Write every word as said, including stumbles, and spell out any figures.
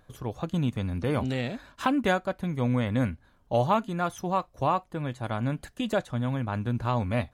것으로 확인이 됐는데요. 네. 한 대학 같은 경우에는 어학이나 수학, 과학 등을 잘하는 특기자 전형을 만든 다음에